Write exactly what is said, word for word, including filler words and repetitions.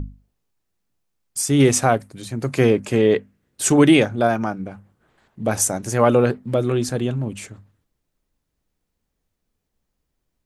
Sí, exacto. Yo siento que, que subiría la demanda bastante, se valora- valorizarían mucho.